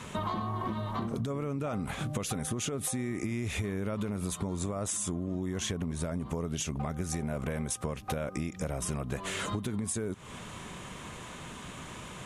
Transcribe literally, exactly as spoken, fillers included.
Dobar vam dan, poštovani slušalci, i raduje nas da smo uz vas u još jednom izdanju porodičnog magazina Vreme sporta i raznode. Utakmice